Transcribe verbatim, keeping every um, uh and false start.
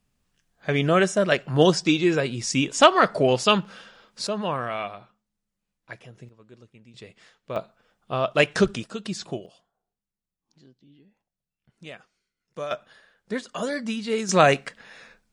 Have you noticed that? Like most D Js that you see, some are cool, some some are. Uh, I can't think of a good-looking D J, but uh, like Cookie, Cookie's cool. He's a D J. Yeah, but there's other D Js like